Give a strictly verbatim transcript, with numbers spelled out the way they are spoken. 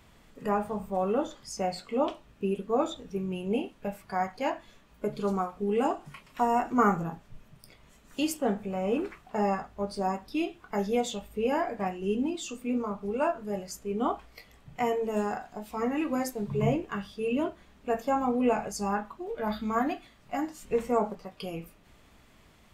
Γάλφα-φόλος, Σέσκλο, Πύργος, Διμήνη, Πευκάκια, Πετρομαγούλα, ε, Μάνδρα. Eastern Plain, ε, Οτζάκι, Αγία Σοφία, Γαλήνη, Σουφλή Μαγούλα, Βελεστίνο. And uh, finally Western Plain, Achilleon, Πλατιά Μαγούλα, Ζάρκου, Ραχμάνη and Θεόπετρα Cave.